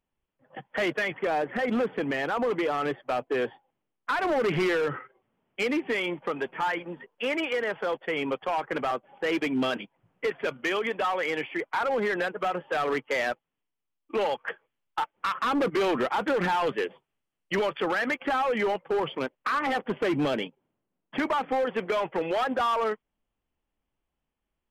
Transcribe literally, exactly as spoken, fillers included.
Hey, thanks, guys. Hey, listen, man, I'm going to be honest about this. I don't want to hear anything from the Titans, any N F L team, of talking about saving money. It's a billion-dollar industry. I don't hear nothing about a salary cap. Look, I, I, I'm a builder. I build houses. You want ceramic tile or you want porcelain? I have to save money. Two by fours have gone from one dollar